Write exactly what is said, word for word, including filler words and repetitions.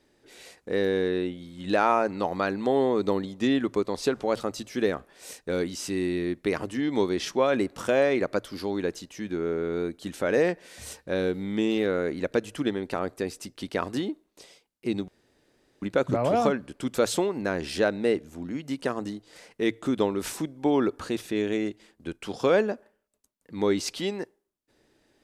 Euh, il a normalement dans l'idée le potentiel pour être un titulaire. Euh, il s'est perdu, mauvais choix, les prêts, il n'a pas toujours eu l'attitude euh, qu'il fallait, euh, mais euh, il n'a pas du tout les mêmes caractéristiques qu'Icardi. Et n'oublie pas que bah Tuchel, voilà. de toute façon, n'a jamais voulu d'Icardi. Et que dans le football préféré de Tuchel, Moïse Kean